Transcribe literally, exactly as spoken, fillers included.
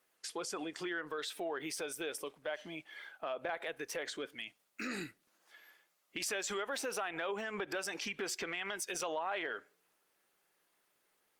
explicitly clear in verse four. He says this. Look back me, uh, back at the text with me. He says, whoever says I know him but doesn't keep his commandments is a liar.